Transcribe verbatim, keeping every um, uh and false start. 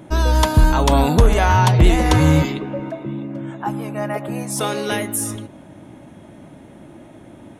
I want who ya be. Are you gonna kiss sunlight?